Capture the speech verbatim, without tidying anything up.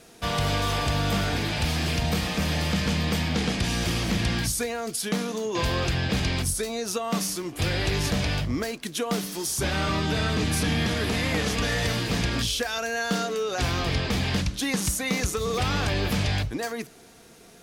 Sing unto the Lord, sing his awesome praise, make a joyful sound unto his name, shout it out loud, Jesus is alive, and everything